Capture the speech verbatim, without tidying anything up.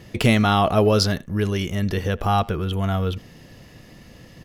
it came out, I wasn't really into hip hop. It was when I was